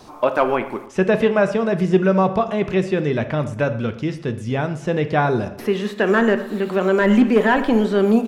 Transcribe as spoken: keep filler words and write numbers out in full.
Ottawa écoute. Cette affirmation n'a visiblement pas impressionné la candidate bloquiste Diane Sénécal. C'est justement le, le gouvernement libéral qui nous a mis